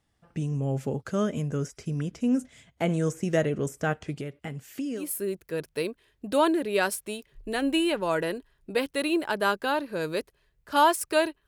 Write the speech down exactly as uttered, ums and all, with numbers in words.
being more vocal in those team meetings, and you'll see that it will start to get and feel. سۭتۍ کٔر تٔمۍ دۄن ریاستی نندی ایوارڈن بہترین اداکار ہٲوِتھ، خاص کر